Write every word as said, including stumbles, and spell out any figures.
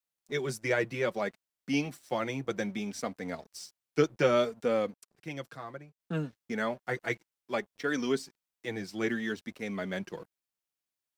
It was the idea of like being funny, but then being something else. The the the king of comedy, mm. you know, I, I like Jerry Lewis in his later years became my mentor.